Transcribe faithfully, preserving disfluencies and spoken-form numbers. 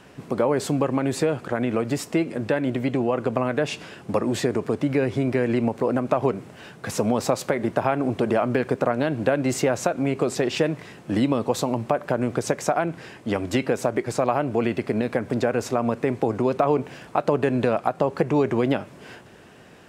Pegawai sumber manusia kerani logistik dan individu warga Bangladesh berusia dua puluh tiga hingga lima puluh enam tahun. Kesemua suspek ditahan untuk diambil keterangan dan disiasat mengikut Seksyen lima kosong empat Kanun Keseksaan yang jika sabit kesalahan boleh dikenakan penjara selama tempoh dua tahun atau denda atau kedua-duanya.